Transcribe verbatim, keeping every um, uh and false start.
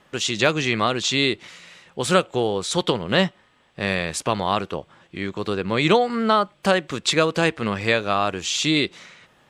るし、ジャグジーもあるし、おそらくこう外のね、えー、スパもあるということで、もういろんなタイプ、違うタイプの部屋があるし、